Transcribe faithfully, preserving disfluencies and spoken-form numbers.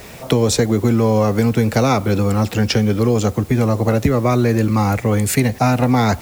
Segue quello avvenuto in Calabria, dove un altro incendio doloso ha colpito la cooperativa Valle del Marro, e infine a Armagh